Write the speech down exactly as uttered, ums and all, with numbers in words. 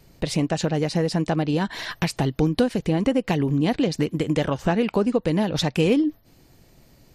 presenta Soraya Sáez de Santamaría hasta el punto, efectivamente, de calumniarles, de, de, de rozar el Código Penal. O sea, que él